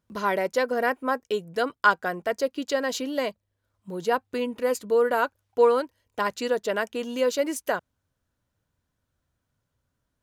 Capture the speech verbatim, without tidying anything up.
भाड्याच्या घरांत मात एकदम आकांताचें किचन आशिल्लें, म्हज्या पिन्टरस्ट बोर्डाक पळोवन ताची रचना केल्ली अशें दिसता.